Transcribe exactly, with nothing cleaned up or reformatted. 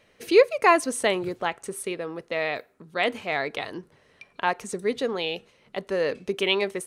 A few of you guys were saying you'd like to see them with their red hair again, because uh, originally at the beginning of this